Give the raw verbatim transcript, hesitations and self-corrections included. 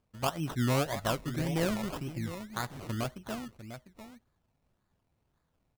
Buttons more about the email, so you can access the message.